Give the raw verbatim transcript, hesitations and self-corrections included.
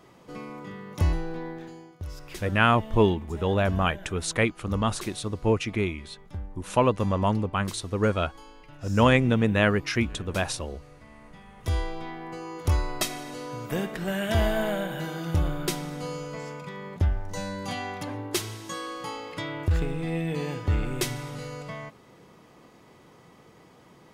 They now pulled with all their might to escape from the muskets of the Portuguese, who followed them along the banks of the river, annoying them in their retreat to the vessel. The clouds clearly